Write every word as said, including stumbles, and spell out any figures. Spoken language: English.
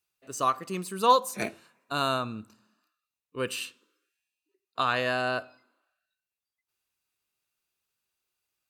the soccer team's results, um, which I uh,